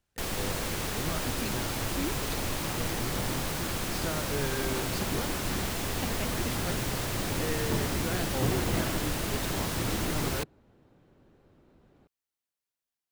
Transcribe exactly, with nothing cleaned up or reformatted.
Emma och Tina. Mm. Så, øh, så gjorde det. Det er spredt. Øh, det gør jeg overhovedet her. Jeg tror, det har været